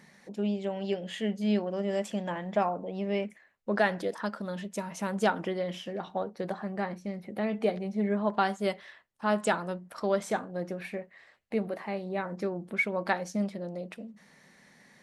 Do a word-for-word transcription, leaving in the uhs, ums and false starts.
就一种影视剧，我都觉得挺难找的，因为我感觉他可能是讲想讲这件事，然后觉得很感兴趣，但是点进去之后发现他讲的和我想的就是并不太一样，就不是我感兴趣的那种。